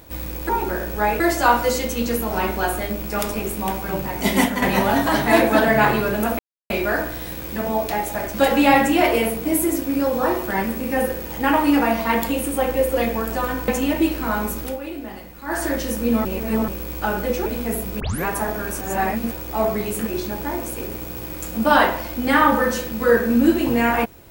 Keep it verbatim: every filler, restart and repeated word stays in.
Right? First off, this should teach us a life lesson. Don't take small frill packages from anyone, okay? Whether or not you owe them a favor. No expect. But the idea is, this is real life, friends, because not only have I had cases like this that I've worked on, the idea becomes, well, wait a minute, car searches we normally of the drug because that's our first a reason of privacy. But now we're we're moving that